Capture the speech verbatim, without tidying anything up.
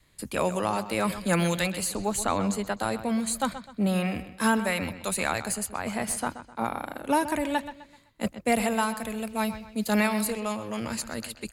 ja ovulaatio ja muutenkin suvussa on sitä taipumusta, niin hän vei mut tosi aikaisessa vaiheessa ää, lääkärille, että perhelääkärille vai mitä ne on silloin ollut noissa kaikissa